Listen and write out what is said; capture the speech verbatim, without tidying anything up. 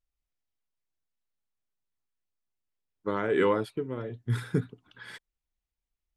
Vai, eu acho que vai.